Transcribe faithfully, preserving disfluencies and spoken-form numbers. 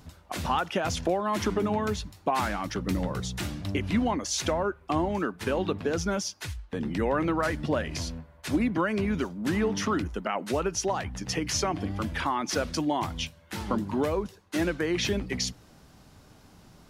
a podcast for entrepreneurs by entrepreneurs. If you want to start, own, or build a business, then you're in the right place. We bring you the real truth about what it's like to take something from concept to launch, from growth, innovation, experience.